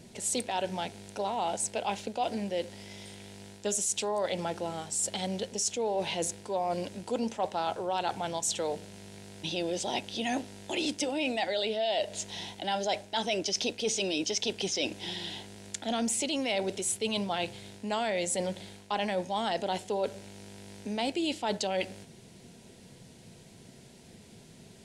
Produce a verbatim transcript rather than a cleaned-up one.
a sip out of my glass, but I'd forgotten that there was a straw in my glass, and the straw has gone good and proper right up my nostril. He was like, you know, what are you doing? That really hurts. And I was like, nothing, just keep kissing me, just keep kissing. And I'm sitting there with this thing in my nose, and I don't know why, but I thought, maybe if I don't